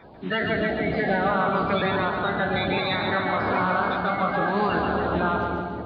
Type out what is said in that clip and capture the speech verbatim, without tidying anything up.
देखो पीछे रास्ता करने के लिए